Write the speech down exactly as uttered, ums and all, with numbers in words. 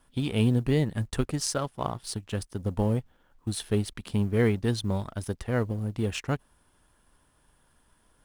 "He ain't a been and took hisself off," suggested the boy, whose face became very dismal as the terrible idea struck him.